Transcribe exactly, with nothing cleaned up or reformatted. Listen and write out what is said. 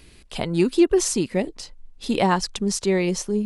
"Can you keep a secret?" he asked mysteriously.